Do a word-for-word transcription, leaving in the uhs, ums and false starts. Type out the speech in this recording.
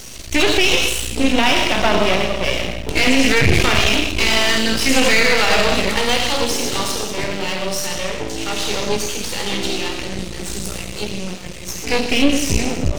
Two things we like about the other player. Annie's very funny, and she's a very reliable hitter. I like how Lucy's also a very reliable setter, how she always keeps the energy up and, and seems like even when we're losing. Good things, yeah.